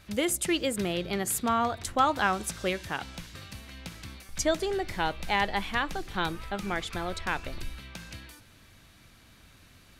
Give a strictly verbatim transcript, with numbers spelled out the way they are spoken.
This treat is made in a small twelve ounce clear cup. Tilting the cup, add a half a pump of marshmallow topping.